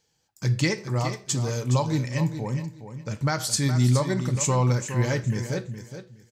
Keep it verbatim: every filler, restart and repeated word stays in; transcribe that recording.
A GET route to the login endpoint that maps to the login controller create method